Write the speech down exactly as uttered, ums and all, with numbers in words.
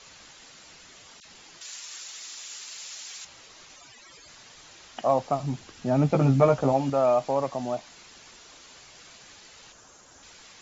اه فاهم. يعني انت بالنسبه لك العمده هو رقم واحد.